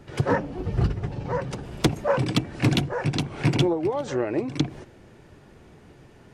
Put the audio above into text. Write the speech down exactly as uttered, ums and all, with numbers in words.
Well, it was running.